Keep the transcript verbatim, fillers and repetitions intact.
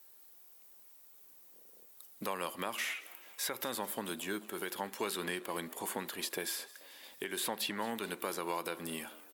Dans leur marche, certains enfants de Dieu peuvent être empoisonnés par une profonde tristesse et le sentiment de ne pas avoir d'avenir.